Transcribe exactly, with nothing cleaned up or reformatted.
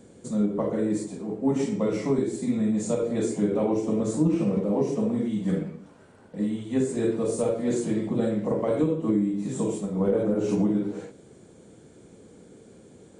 Пока есть очень большое, сильное несоответствие того, что мы слышим, и того, что мы видим. И если это соответствие никуда не пропадет, то идти, собственно говоря, дальше будет